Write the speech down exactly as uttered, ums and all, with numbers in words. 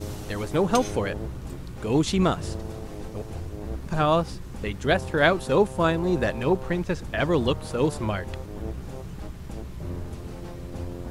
There was no help for it. Go she must. The palace, they dressed her out so finely that no princess ever looked so smart.